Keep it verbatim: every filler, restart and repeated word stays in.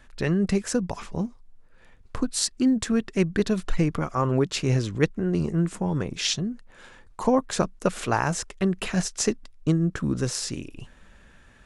then takes a bottle, puts into it a bit of paper on which he has written the information, corks up the flask, and casts it into the sea.